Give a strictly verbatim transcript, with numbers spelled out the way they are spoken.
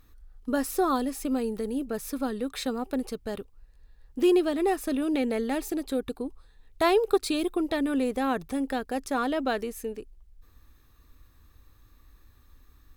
Bus ఆలస్యం అయిందని bus వాళ్ళు క్షమాపణ చెప్పారు, దీని వలన అసలు నేనెళ్ళాల్సిన చోటుకు టైంకు చేరుకుంటానో లేదో అర్థం కాక చాలా బాధేసింది.